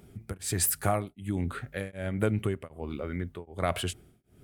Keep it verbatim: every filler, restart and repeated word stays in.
persists, Carl Jung. Ε, δεν το είπα εγώ, δηλαδή, μην το γράψεις.